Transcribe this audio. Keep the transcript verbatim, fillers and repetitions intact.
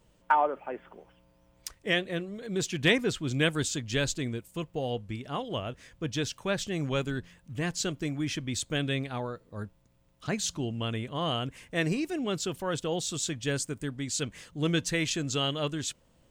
out of high schools. And and Mister Davis was never suggesting that football be outlawed, but just questioning whether that's something we should be spending our, our high school money on. And he even went so far as to also suggest that there be some limitations on others.